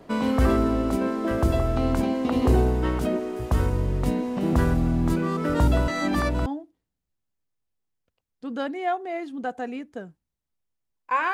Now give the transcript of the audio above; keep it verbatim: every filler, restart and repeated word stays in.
Do Daniel mesmo, da Thalita. Ah,